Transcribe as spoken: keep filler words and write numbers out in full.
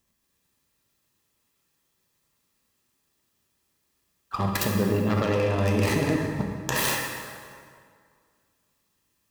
Option तो देना पड़ेगा भाई।